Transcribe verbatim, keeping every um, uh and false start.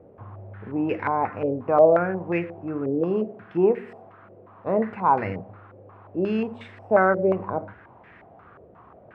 We are endowed with unique gifts and talents, each serving a